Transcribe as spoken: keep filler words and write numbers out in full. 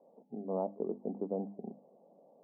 miraculous interventions.